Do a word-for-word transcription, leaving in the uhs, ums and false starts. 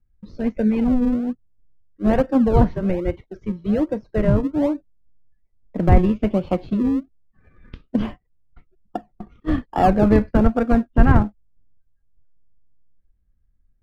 ações também não, não era tão boas também, né? Tipo, civil, que é super amplo, trabalhista, que é chatinho. Aí eu acabei optando por condicional.